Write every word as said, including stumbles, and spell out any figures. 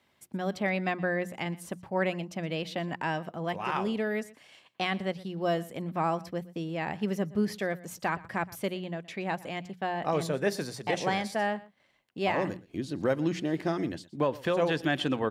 military members and supporting intimidation of elected wow. leaders, and that he was involved with the, uh, he was a booster of the Stop Cop City, you know, Treehouse Antifa. Oh, so this is a seditionist. Atlanta. Yeah. Oh, he was a revolutionary communist. Well, Phil so, just mentioned the word